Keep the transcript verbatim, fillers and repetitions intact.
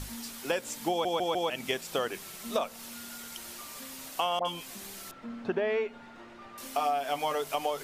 let's go and get started. Look, um, today uh, I'm gonna I'm gonna